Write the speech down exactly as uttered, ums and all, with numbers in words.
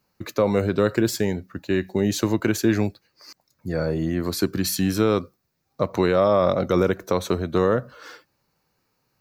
que está ao meu redor crescendo, porque com isso eu vou crescer junto. E aí você precisa apoiar a galera que está ao seu redor